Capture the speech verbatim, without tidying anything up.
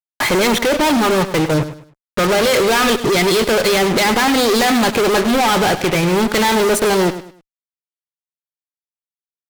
عشان هي مشكلتها انها في والله ليه بعمل يعني ايه يعني بعمل لما كده مجموعه بقى كده، يعني ممكن اعمل مثلا